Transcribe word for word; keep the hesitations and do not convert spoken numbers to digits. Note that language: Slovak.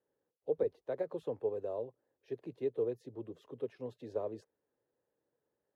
Opäť, tak ako som povedal, všetky tieto veci budú v skutočnosti závislé